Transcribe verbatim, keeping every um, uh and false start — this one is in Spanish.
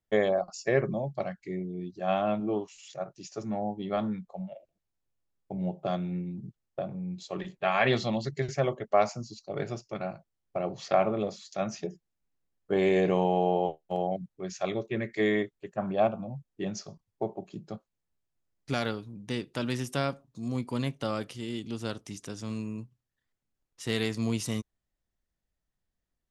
eh, hacer, ¿no? Para que ya los artistas no vivan como, como tan, tan solitarios o no sé qué sea lo que pasa en sus cabezas para, para abusar de las sustancias, pero pues algo tiene que, que cambiar, ¿no? Pienso, poco a poquito. Claro, de, tal vez está muy conectado a que los artistas son seres muy sensibles